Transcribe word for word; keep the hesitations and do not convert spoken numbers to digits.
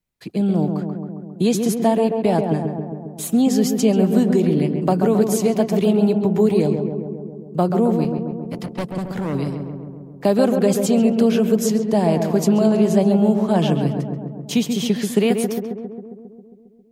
Клинок. Есть и старые пятна. Снизу стены выгорели, багровый цвет от времени побурел. Багровый — это пятна крови. Ковер в гостиной тоже выцветает, хоть Мэлори за ним и ухаживает. Чистящих средств